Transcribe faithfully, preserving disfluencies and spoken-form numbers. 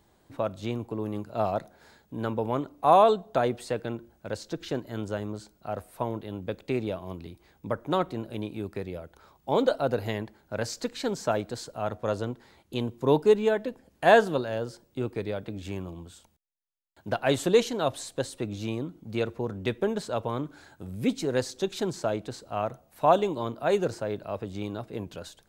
for gene cloning are: number one, all type second restriction enzymes are found in bacteria only, but not in any eukaryote. On the other hand, restriction sites are present in prokaryotic as well as eukaryotic genomes. The isolation of specific gene therefore depends upon which restriction sites are falling on either side of a gene of interest.